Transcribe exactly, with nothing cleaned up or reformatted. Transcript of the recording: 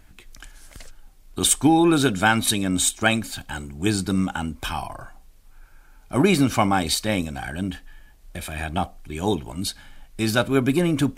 The school is advancing in strength and wisdom and power. A reason for my staying in Ireland, if I had not the old ones, is that we're beginning to